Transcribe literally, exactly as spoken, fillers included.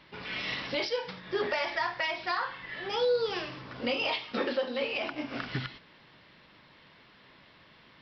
निशु तू पैसा पैसा नहीं है नहीं है पैसा नहीं है